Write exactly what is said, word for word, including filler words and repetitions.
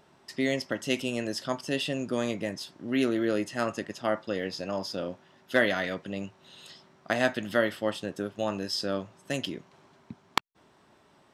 experience partaking in this competition, going against really, really talented guitar players, and also very eye-opening. I have been very fortunate to have won this, so thank you.